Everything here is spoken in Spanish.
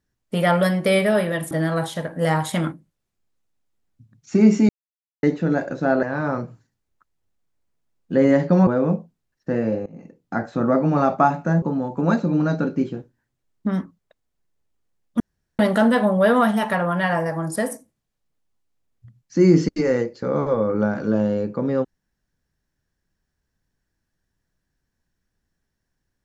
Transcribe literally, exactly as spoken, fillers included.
tirarlo entero y ver si tener la, yer- la yema. Sí, sí, de hecho, la, o sea, la, la idea es como el huevo se absorba como la pasta, como, como eso, como una tortilla. Mm. Me encanta con huevo es la carbonara, ¿la conoces? Sí, sí, de hecho, la, la he comido.